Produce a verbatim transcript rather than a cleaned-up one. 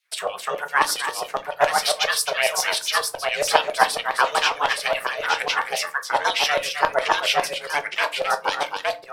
Stroll from progressive, from progressive, just the way it seems, just the way it seems, just the way it seems,